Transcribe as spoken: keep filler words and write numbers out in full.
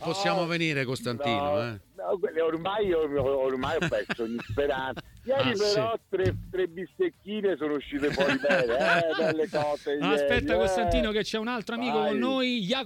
possiamo oh, venire, Costantino. No, eh. no, ormai, ormai ho perso ogni speranza. Ieri ah, però sì. tre, tre bistecchine sono uscite fuori bene, eh, belle cose. Aspetta, ieri, Costantino, eh. che c'è un altro amico Vai. con noi, Jacopo